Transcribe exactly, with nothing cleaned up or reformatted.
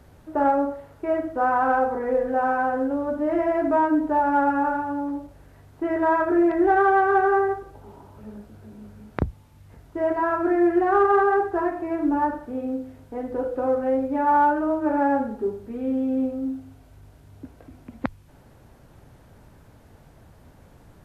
Tau che sta brûlant de bantau, c'est la brûlate, c'est la brûlata che mati en tutto veglialo gran tupin.